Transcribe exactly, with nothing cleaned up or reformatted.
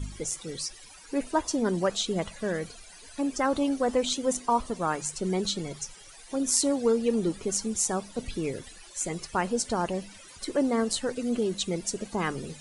sisters, reflecting on what she had heard, and doubting whether she was authorized to mention it, when Sir William Lucas himself appeared, sent by his daughter to announce her engagement to the family.